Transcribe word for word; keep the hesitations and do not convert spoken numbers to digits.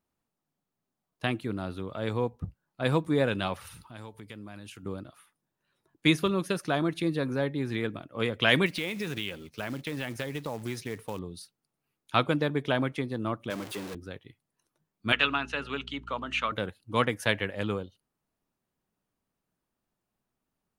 Thank you, Nazu. I hope I hope we are enough. I hope we can manage to do enough. Peaceful Nook says climate change anxiety is real, man. Oh yeah, climate change is real. Climate change anxiety, तो obviously it follows. How can there be climate change and not climate change anxiety? Metal Man says we'll keep comments shorter. Got excited. LOL.